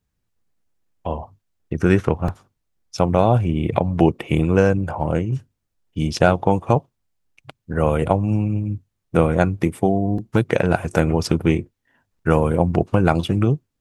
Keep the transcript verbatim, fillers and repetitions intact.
Ồ, thì tôi tiếp tục ha. Sau đó thì ông Bụt hiện lên hỏi vì sao con khóc. Rồi ông, rồi anh tỷ phu mới kể lại toàn bộ sự việc. Rồi ông Bụt mới lặn xuống nước.